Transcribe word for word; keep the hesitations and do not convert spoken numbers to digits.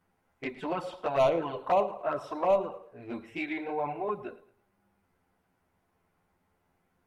yettwasqeḍ ulqaḍ aslaḍ deg tilin wamud.